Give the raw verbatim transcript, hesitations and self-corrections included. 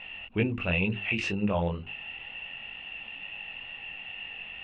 Gwynplaine hastened on.